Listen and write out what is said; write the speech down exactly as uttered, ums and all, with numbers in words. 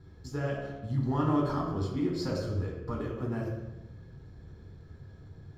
that you want to accomplish. Be obsessed with it, but it, when that